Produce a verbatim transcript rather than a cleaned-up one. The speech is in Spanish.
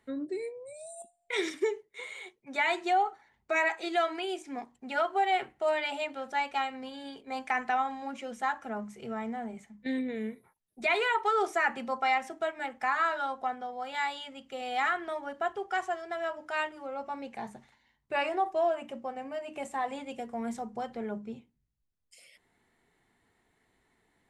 No entendí. Ya yo, para, y lo mismo, yo por, e- por ejemplo, sabes que a mí me encantaba mucho usar Crocs y vaina de eso. Ujú. Ya yo la puedo usar, tipo para ir al supermercado, cuando voy ahí, de que, ah, no, voy para tu casa de una vez a buscarlo y vuelvo para mi casa. Pero yo no puedo de que ponerme de que salir de que con eso puesto en los pies.